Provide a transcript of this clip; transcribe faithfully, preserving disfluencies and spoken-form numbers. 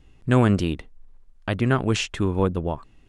No, indeed. I do not wish to avoid the walk.